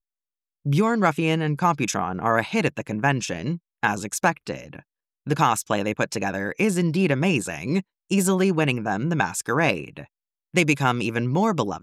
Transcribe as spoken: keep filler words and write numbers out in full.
Bjorn Ruffian and Computron are a hit at the convention, as expected. The cosplay they put together is indeed amazing, easily winning them the masquerade. They become even more beloved